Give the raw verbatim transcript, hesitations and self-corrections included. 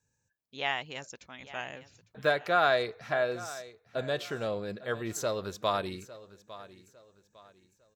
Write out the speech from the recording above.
Yeah, he has a twenty-five. That guy has a metronome in every cell of his body.